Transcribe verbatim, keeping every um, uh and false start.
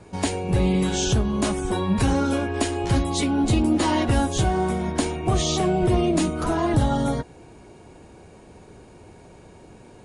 没有什么风格，它仅仅代表着我想给你快乐。